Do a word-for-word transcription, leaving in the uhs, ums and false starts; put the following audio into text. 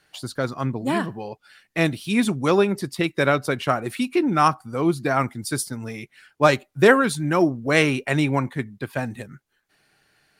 This guy's unbelievable. Yeah. And he's willing to take that outside shot. If he can knock those down consistently, like there is no way anyone could defend him.